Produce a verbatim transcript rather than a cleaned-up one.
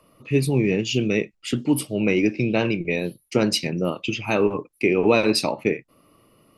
配送员是没是不从每一个订单里面赚钱的，就是还有给额外的小费。